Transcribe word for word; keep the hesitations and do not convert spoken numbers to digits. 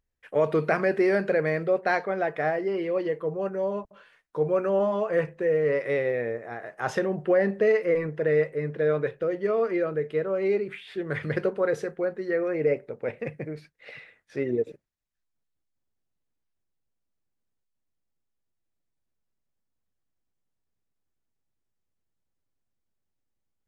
O tú estás metido en tremendo taco en la calle y oye, ¿cómo no, cómo no este, eh, ha- hacen un puente entre, entre donde estoy yo y donde quiero ir y me meto por ese puente y llego directo? Pues sí, es-